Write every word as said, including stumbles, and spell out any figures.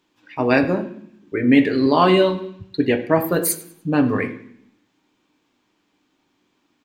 however, remained loyal to their prophet's memory.